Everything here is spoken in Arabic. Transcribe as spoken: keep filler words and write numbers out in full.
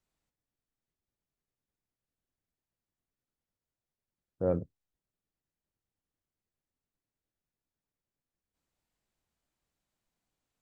فعلا.